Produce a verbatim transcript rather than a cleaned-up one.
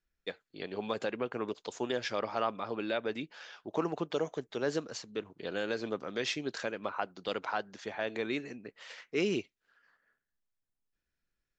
يعني هم تقريبا كانوا بيخطفوني عشان اروح العب معاهم اللعبه دي. وكل ما كنت اروح كنت لازم اسيب لهم، يعني انا لازم ابقى ماشي متخانق مع حد ضارب حد في حاجه، ليه؟ لان ايه.